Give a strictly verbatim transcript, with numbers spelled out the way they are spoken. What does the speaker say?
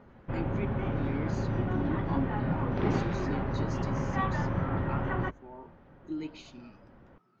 Every day years tour of the social justice seeks for election.